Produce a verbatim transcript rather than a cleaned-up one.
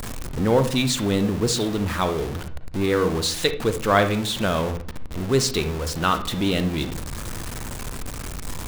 The northeast wind whistled and howled. The air was thick with driving snow, and Wisting was not to be envied.